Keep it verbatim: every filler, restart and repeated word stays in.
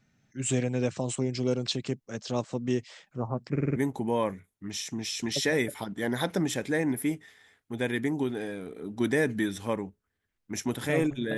üzerine defans oyuncularını çekip etrafa bir rahatlık. مدربين كبار، مش مش مش شايف حد يعني، حتى مش هتلاقي ان في مدربين جد- جداد بيظهروا. مش متخيل